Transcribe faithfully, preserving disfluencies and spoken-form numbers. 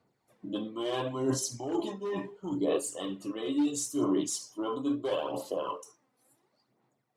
The men were smoking their hookahs and trading stories from the battlefield.